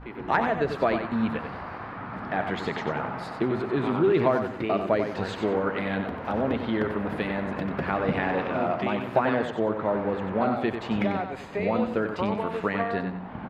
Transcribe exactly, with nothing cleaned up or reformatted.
I had this fight even after six rounds. It was, it was a really hard uh, fight to score, and I want to hear from the fans and how they had it. Uh, my final scorecard was one fifteen, one thirteen for Frampton.